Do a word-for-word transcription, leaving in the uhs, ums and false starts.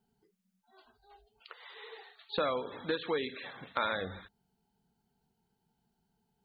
So this week, I